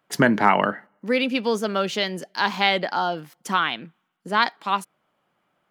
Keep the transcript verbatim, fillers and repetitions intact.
X-Men power. Reading people's emotions ahead of time. Is that possible?